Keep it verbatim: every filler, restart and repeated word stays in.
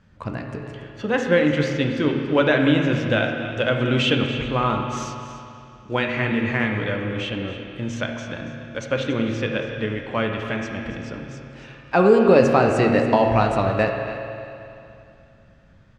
connected. So that's very interesting too. What that means is that the evolution of plants went hand in hand with the evolution of insects then, especially when you said that they require defense mechanisms. I wouldn't go as far as to say that all plants are like that.